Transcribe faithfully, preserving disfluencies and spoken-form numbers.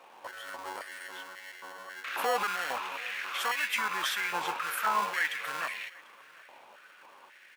Furthermore, solitude is seen as a profound way to connect.